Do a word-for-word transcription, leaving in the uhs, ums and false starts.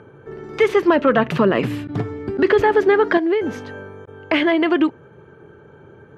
This is my product for life. Because I was never convinced. And I never do.